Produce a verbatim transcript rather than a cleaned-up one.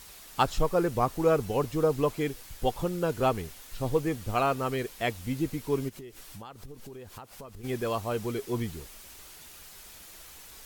আজ সকালে বাঁকুড়ার বড়জোড়া ব্লকের পখন্না গ্রামে সহদেব ধাড়া নামের এক বিজেপি কর্মীকে মারধর করে হাত পা ভেঙে দেওয়া হয় বলে অভিযোগ।